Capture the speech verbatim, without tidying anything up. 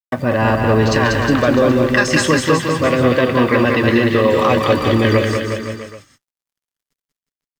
Para aprovechar un balón casi suelto para anotar con remate violento alto al primer red.